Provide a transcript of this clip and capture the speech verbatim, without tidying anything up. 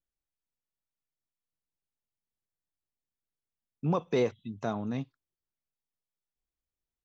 Uma peça, então, né?